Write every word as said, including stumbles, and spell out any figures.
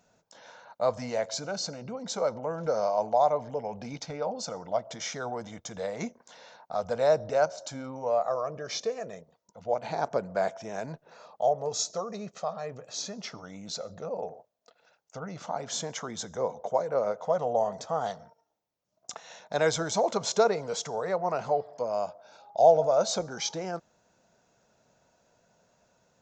of the Exodus, and in doing so I've learned a, a lot of little details that I would like to share with you today uh, that add depth to uh, our understanding of what happened back then almost thirty-five centuries ago. thirty-five centuries ago, quite a, quite a long time. And as a result of studying the story, I want to help uh, all of us understand